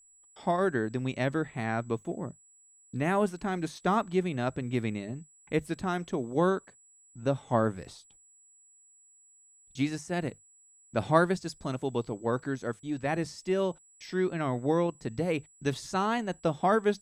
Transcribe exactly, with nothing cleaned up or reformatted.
harder than we ever have before. Now is the time to stop giving up and giving in. It's the time to work the harvest. Jesus said it. The harvest is plentiful, but the workers are few. That is still true in our world today. The sign that the harvest